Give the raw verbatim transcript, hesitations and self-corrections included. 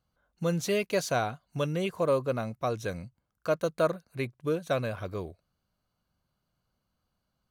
मोनसे केचा मोननै खर' गोनां पालजों कटटर-रिग्डबो जानो हागौ।